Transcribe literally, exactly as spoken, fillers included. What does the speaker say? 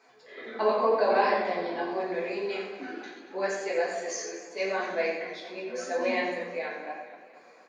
Abakobwa bahatanye na Honorine bose baserutse bambaye bikini gusa we yanze kuyambara.